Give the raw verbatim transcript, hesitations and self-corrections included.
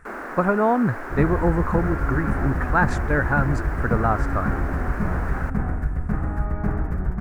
But anon, they were overcome with grief and clasped their hands for the last time.